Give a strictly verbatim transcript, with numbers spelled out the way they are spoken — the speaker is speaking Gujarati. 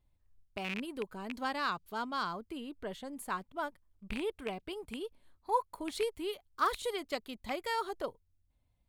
પેનની દુકાન દ્વારા આપવામાં આવતી પ્રશંસાત્મક ભેટ રેપિંગથી હું ખુશીથી આશ્ચર્યચકિત થઈ ગયો હતો.